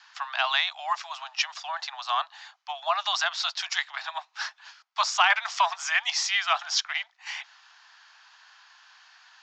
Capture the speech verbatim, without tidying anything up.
from L A, or if it was when Jim Florentine was on, but one of those episodes, Two Drink Minimum, Poseidon phones in, you see he's on the screen,